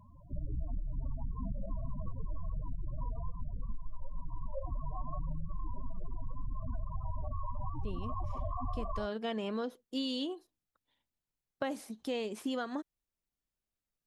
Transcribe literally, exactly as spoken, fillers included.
Sí, que todos ganemos y pues que si vamos